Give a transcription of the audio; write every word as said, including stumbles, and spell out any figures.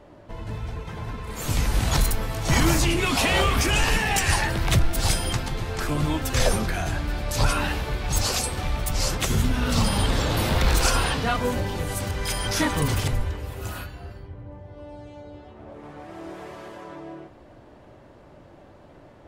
Double kill. Triple kill.